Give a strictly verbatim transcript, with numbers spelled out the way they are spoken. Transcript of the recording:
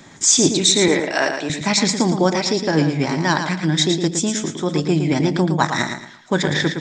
器，就是呃，比如说它是颂钵，它是一个圆的，它可能是一个金属做的一个圆的一个碗，或者是